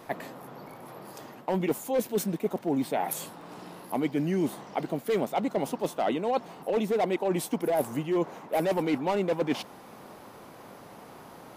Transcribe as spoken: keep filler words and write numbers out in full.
I'm gonna be the first person to kick a police ass. I make the news. I become famous. I become a superstar. You know what? All these days I make all these stupid ass videos. I never made money, never did sh